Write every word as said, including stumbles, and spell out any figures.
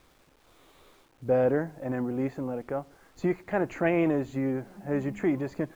better, and then release and let it go. So you can kind of train as you as you treat. Just can,